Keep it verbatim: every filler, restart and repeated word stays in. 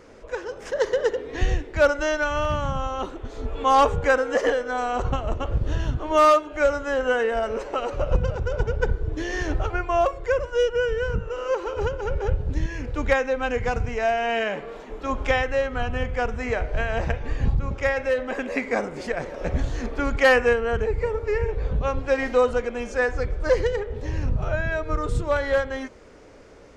कर देना, माफ कर देना, माफ कर देना या अल्लाह, हमें माफ कर देना या अल्लाह। तू कह दे मैंने कर दिया है, तू कह दे मैंने कर दिया है, तू कह दे मैंने कर दिया है, तू कह दे मैंने कर दिया है। हम तेरी दोज़ख नहीं सह सकते, हम रुसवाइयाँ नहीं